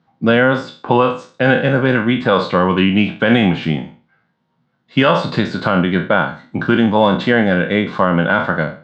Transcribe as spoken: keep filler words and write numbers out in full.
layers, pull-ups, and an innovative retail store with a unique vending machine. He also takes the time to give back, including volunteering at an egg farm in Africa